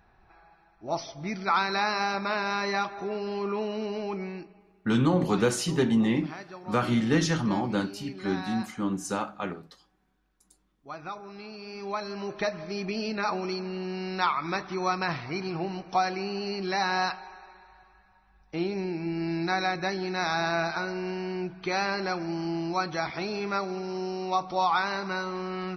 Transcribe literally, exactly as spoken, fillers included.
Le nombre d'acides aminés varie légèrement d'un type d'influenza à l'autre.